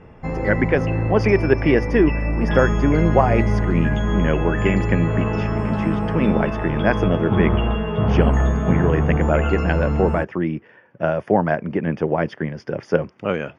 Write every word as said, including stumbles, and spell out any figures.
Because once we get to the P S two, we start doing widescreen, you know, where games can be, you can choose between widescreen, and that's another big jump when you really think about it, getting out of that four by three uh, format and getting into widescreen and stuff. So, oh yeah,